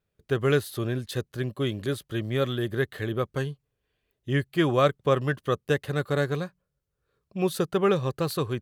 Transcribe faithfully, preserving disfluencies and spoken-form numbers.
ଯେତେବେଳେ Sunil ଛେତ୍ରୀଙ୍କୁ English premier ଲିଗ୍‌ରେ ଖେଳିବା ପାଇଁ ୟୁ.କେ. ୱାର୍କ ପରମିଟ୍ ପ୍ରତ୍ୟାଖ୍ୟାନ କରାଗଲା, ମୁଁ ସେତେବେଳେ ହତାଶ ହୋଇଥିଲି।